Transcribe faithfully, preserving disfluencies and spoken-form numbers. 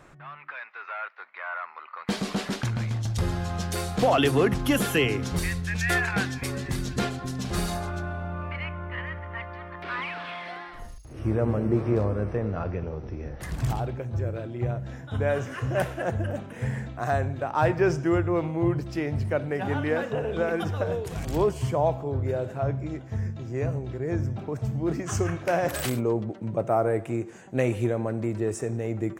बॉलीवुड किससे हीरा मंडी की औरतें नागिन होती है. And I just do it वो मूड चेंज करने के लिए. वो शॉक हो गया था कि ये अंग्रेज भोजपुरी सुनता है. कि लोग बता रहे कि नहीं हीरा मंडी जैसे नहीं दिख